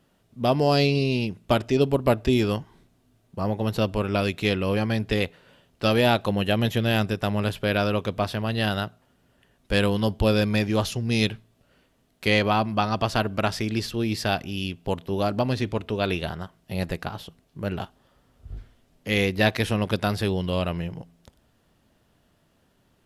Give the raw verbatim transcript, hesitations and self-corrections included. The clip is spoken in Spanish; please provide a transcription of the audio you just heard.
Vamos a ir partido por partido. Vamos a comenzar por el lado izquierdo. Obviamente, todavía, como ya mencioné antes, estamos a la espera de lo que pase mañana. Pero uno puede medio asumir que van, van a pasar Brasil y Suiza y Portugal. Vamos a decir Portugal y Ghana, en este caso, ¿verdad? Eh, ya que son los que están segundo ahora mismo.